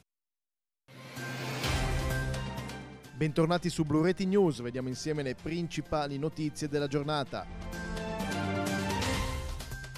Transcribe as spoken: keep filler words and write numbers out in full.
Bentornati su Blu Reti News, vediamo insieme le principali notizie della giornata.